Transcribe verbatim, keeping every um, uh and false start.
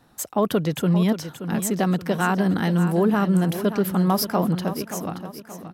Das Auto detoniert, als sie damit gerade in einem wohlhabenden Viertel von Moskau unterwegs war.